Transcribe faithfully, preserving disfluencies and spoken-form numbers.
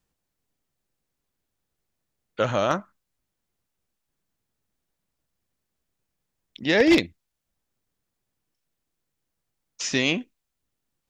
Aham. E aí? Sim.